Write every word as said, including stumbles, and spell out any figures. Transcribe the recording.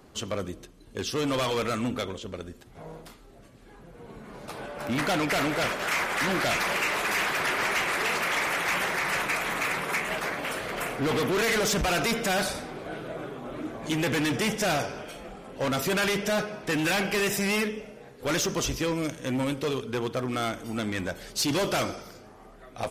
separatistas. El P S O E no va a gobernar nunca con los separatistas. Nunca, nunca, nunca, nunca. Lo que ocurre es que los separatistas, independentistas o nacionalistas, tendrán que decidir cuál es su posición en el momento de, de votar una, una enmienda. Si votan